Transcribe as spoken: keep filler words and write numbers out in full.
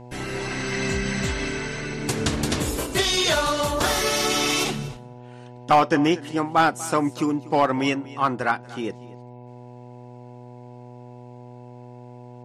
ต่อแต่นี้ขยมบาทสมจูนปรมีนอันตรជាតិ